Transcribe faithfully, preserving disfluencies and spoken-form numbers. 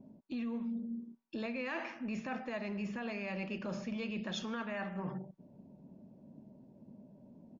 Hiru, legeak gizartearen gizalegearekiko zilegitasuna behar du.